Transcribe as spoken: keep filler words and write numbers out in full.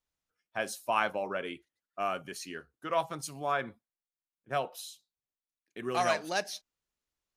has five already uh, this year. Good offensive line. It helps. It really All helps. All right, let's